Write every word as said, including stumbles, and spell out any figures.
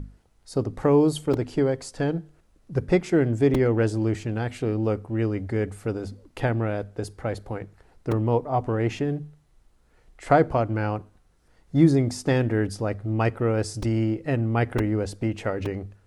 So the pros for the Q X ten, the picture and video resolution actually look really good for this camera at this price point. The remote operation, tripod mount, using standards like micro S D and micro U S B charging